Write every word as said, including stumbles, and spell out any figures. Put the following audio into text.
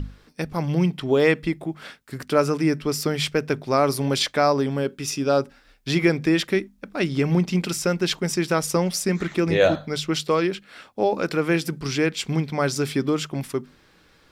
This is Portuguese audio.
é pá, muito épico, que, que traz ali atuações espetaculares, uma escala e uma epicidade gigantesca, epá, e é muito interessante as sequências de ação sempre que ele yeah. incute nas suas histórias, ou através de projetos muito mais desafiadores, como foi